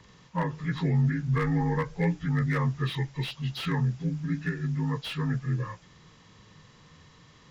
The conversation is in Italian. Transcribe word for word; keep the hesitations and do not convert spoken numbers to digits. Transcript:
Altri fondi vengono raccolti mediante sottoscrizioni pubbliche e donazioni private.